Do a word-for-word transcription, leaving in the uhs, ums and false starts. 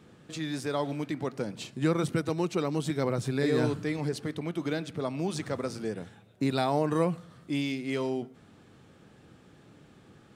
Te dizer algo muito importante. Eu respeito muito a música brasileira. Eu tenho um respeito muito grande pela música brasileira. E la honro. E eu